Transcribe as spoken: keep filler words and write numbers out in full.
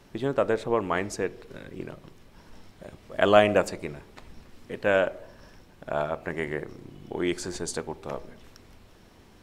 পিছনে তাদের সবার মাইন্ডসেট ইউনো অ্যালাইন্ড আছে কিনা এটা আপনাকে ওই এক্সারসাইজটা করতে হবে।